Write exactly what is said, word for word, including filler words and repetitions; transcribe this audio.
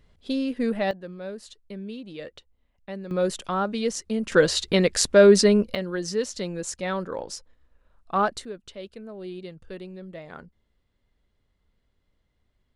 He who had the most immediate and the most obvious interest in exposing and resisting the scoundrels ought to have taken the lead in putting them down.